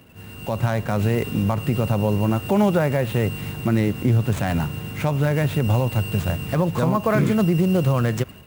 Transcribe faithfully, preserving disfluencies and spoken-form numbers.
কথায় কাজে বাড়তি কথা বলবো না, কোনো জায়গায় সে মানে ই হতে চায় না, সব জায়গায় সে ভালো থাকতে চায় এবং ক্ষমা করার জন্য বিভিন্ন ধরনের